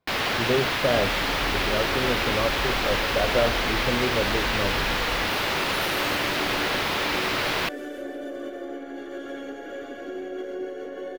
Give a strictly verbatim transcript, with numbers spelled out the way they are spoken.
Today's Fact is writing a synopsis of Tata's recently published novel.